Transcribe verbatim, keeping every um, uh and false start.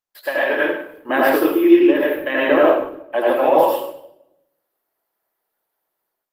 standard massively left tender as the most